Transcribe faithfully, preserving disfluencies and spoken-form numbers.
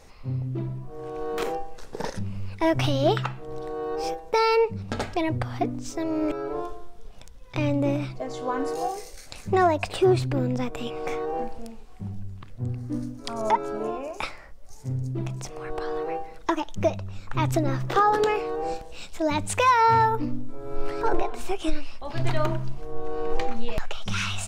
Okay, so then I'm gonna put some, and uh, just one spoon? No, like two spoons, I think. Okay. Okay. Uh, get some more polymer. Okay, good. That's enough polymer. So let's go. I'll get the second one. Open the door. Yeah. Okay, guys.